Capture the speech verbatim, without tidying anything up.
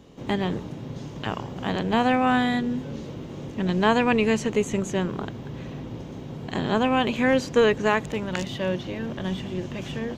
And then, oh, and another one. And another one. You guys said these things didn't let. And another one. Here's the exact thing that I showed you. And I showed you the pictures.